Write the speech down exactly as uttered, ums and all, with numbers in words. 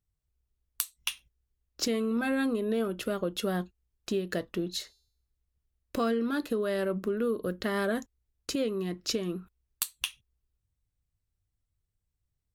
Ceng ma rangine ocwak ocwak tye ka tuc. Pol ma kiwero bulu otara tye inget ceng.